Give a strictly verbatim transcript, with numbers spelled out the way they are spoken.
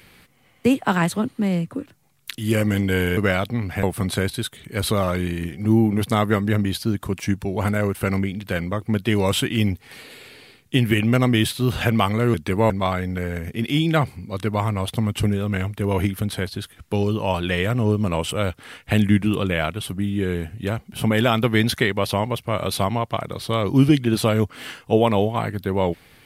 det at rejse rundt med Kurt? Jamen, øh, verden er jo fantastisk. Altså, øh, nu, nu snakker vi om, at vi har mistet Kurt Thyboe, og han er jo et fænomen i Danmark, men det er jo også en, en ven, man har mistet. Han mangler jo, det var, var en, øh, en ener, og det var han også, når man turnerede med ham. Det var jo helt fantastisk. Både at lære noget, men også at han lyttede og lærte. Så vi, øh, ja, som alle andre venskaber og samarbejder, så udviklede det sig jo over en årrække. Det var jo